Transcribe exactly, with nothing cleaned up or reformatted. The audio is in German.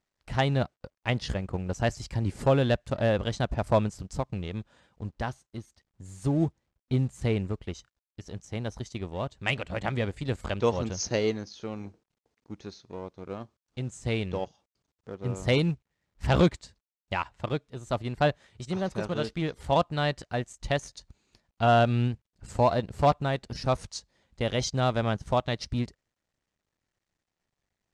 keine Einschränkungen. Das heißt, ich kann die volle Laptop äh, Rechner-Performance zum Zocken nehmen. Und das ist so insane, wirklich. Ist insane das richtige Wort? Mein Gott, heute haben wir aber viele Fremdworte. Doch, insane ist schon ein gutes Wort, oder? Insane. Doch. Oder? Insane? Verrückt. Ja, verrückt ist es auf jeden Fall. Ich nehme ganz Ach, kurz verrückt. mal das Spiel Fortnite als Test. Ähm, For Fortnite schafft der Rechner, wenn man Fortnite spielt,